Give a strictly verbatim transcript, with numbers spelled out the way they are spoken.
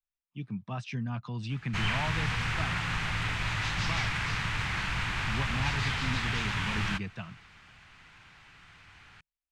You can bust your knuckles. You can do all this stuff. But what matters at the end of the day is what did you get done?